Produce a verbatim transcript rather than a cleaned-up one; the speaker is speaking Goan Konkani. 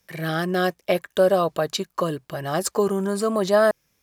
रानांत एकटो रावपाची कल्पनाच करूं नजो म्हज्यान.